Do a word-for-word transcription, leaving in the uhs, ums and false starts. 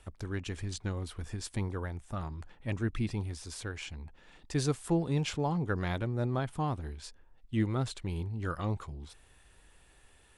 up the ridge of his nose with his finger and thumb, and repeating his assertion. "'Tis a full inch longer, madam, than my father's. You must mean your uncle's."